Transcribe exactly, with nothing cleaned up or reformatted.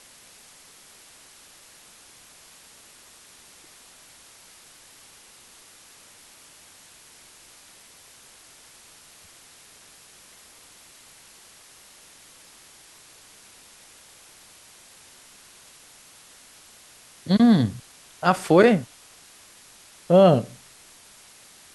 Hum. Ah, foi? Ah.